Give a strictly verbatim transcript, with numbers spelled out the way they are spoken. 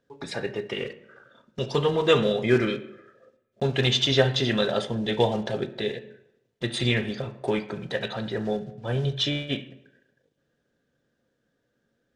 されてて、もう子供でも夜、本当にしちじ、はちじまで遊んでご飯食べて、で、次の日学校行くみたいな感じで、もう毎日